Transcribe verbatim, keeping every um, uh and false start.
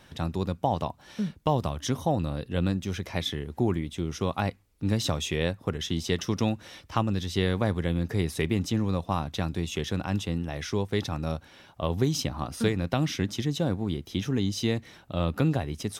非常多的报道，嗯、报道之后呢，人们就是开始顾虑，就是说，哎。应该小学或者是一些初中，他们的这些外部人员可以随便进入的话，这样对学生的安全来说非常的呃危险哈。所以呢，当时其实教育部也提出了一些呃更改的一些措